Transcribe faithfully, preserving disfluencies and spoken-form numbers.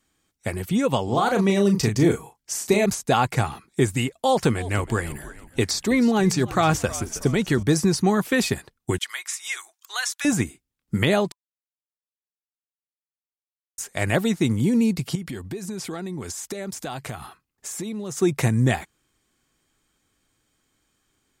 And if you have a lot of mailing to do, Stamps dot com is the ultimate no-brainer. It streamlines your processes to make your business more efficient, which makes you less busy. Mail and everything you need to keep your business running with Stamps dot com. Seamlessly connect.